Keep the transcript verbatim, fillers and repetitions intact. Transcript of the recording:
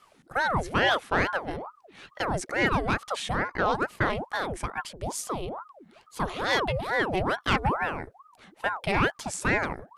Granny was very fond of him. It was Granny left to show all the fine things that were to be seen. So hand in hand they went everywhere, from garret to cellar,